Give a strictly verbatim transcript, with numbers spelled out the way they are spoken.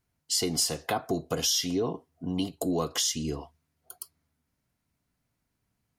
sense cap opressió ni coacció.